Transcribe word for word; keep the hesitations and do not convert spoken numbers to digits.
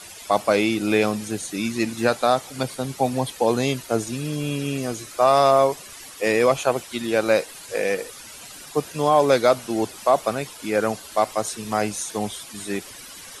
Papa aí, Leão dezesseis, ele já tá começando com algumas polêmicazinhas e tal. É, eu achava que ele ia é, continuar o legado do outro Papa, né? Que era um Papa assim mais, vamos dizer,